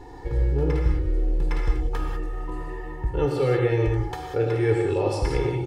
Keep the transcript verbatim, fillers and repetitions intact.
No. I'm sorry, game, but you have lost me.